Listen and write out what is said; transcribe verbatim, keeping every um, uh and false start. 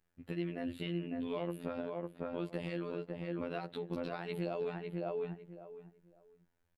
ابتدي من ألفين من الدولار، فقلت حلو قلت حلو بدأت، وكنت بعاني في الأول في الأول